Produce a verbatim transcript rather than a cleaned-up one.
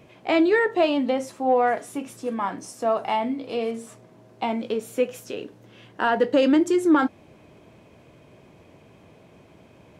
And you're paying this for sixty months, so N is N is sixty. Uh, the payment is monthly.